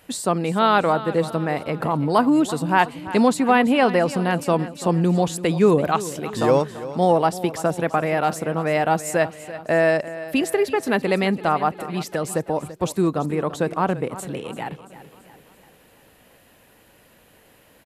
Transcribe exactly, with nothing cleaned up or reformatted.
som ni har och att det dessutom är, är gamla hus och så här. Det måste ju vara en hel del sånt som, som nu måste göras. Liksom. Ja. Målas, fixas, repareras, renoveras. Uh, finns det liksom ett sådant element av att vistelse på, på stugan blir också ett arbetsläger?